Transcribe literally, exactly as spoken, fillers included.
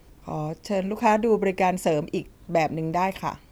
ขอเชิญลูกค้าดูบริการเสริมอีกแบบหนึ่งได้ค่ะ